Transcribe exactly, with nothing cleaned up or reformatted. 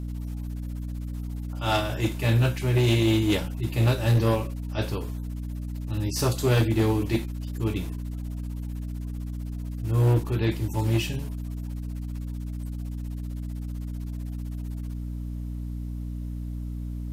uh, it cannot really, yeah, it cannot handle at all. Only software video decoding. No codec information.